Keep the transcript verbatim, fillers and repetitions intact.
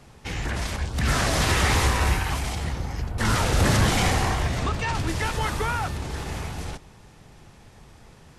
Look out! We've got more grub!